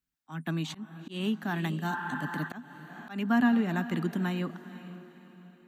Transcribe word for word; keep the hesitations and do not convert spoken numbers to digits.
automation, AI కారణంగా అభద్రత, పనిభారాలు ఎలా పెరుగుతున్నాయో